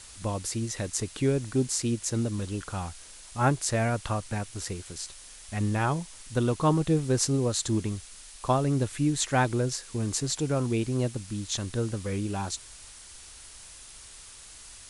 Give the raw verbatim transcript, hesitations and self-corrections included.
Bobsies had secured good seats in the middle car. Aunt Sarah thought that the safest. And now the locomotive whistle was tooting, calling the few stragglers who insisted on waiting at the beach until the very last.